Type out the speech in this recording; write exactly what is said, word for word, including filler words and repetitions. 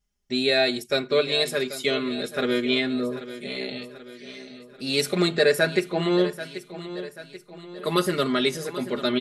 día y están todo el día en esa adicción, a estar bebiendo. eh, y es como interesante cómo, cómo se normaliza ese comportamiento